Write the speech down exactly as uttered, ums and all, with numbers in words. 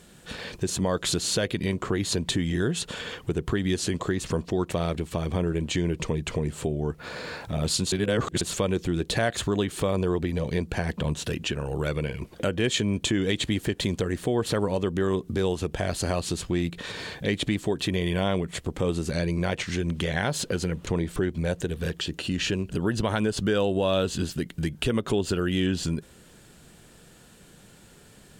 This marks the second increase in two years, with a previous increase from four hundred five to five hundred in June of twenty twenty-four. Uh, since it is funded through the tax relief fund, there will be no impact on state general revenue. In addition to H B fifteen thirty-four, several other bill- bills have passed the House this week. H B fourteen eighty-nine, which proposes adding nitrogen gas as an approved method of execution. The reason behind this bill was is the, the chemicals that are used in